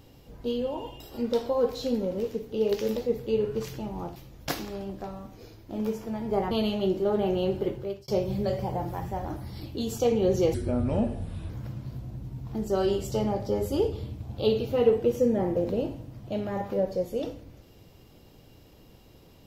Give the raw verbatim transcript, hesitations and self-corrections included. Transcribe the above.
టీయో ఇంతకో వచ్చింది, ఇది fifty eight ఉంటే ఫిఫ్టీ రూపీస్కి ఏమో. ఇంకా నేను తీసుకున్నాను గరం. నేనేమి ఇంట్లో నేనేం ప్రిపేర్ చేయను గరం మసాలా, ఈస్టర్న్ యూజ్ చేస్తాను. సో ఈస్టర్న్ వచ్చేసి ఎయిటీ ఫైవ్ రూపీస్ ఉందండి, ఇది ఎంఆర్పి వచ్చేసి.